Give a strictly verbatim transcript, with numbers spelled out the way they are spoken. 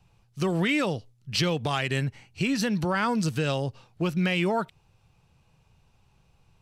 The real Joe Biden, he's in Brownsville with Mayorkas.